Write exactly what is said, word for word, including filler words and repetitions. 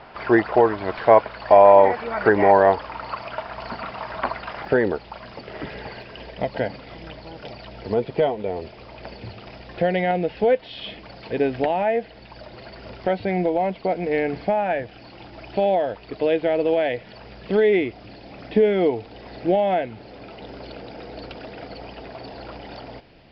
three quarters of a cup of Cremora creamer. Okay. Commence a countdown. Turning on the switch. It is live. Pressing the launch button in five, four, get the laser out of the way, three, two, one.